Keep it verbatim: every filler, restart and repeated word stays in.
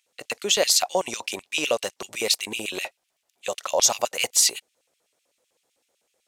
että kyseessä on jokin piilotettu viesti niille, jotka osaavat etsiä.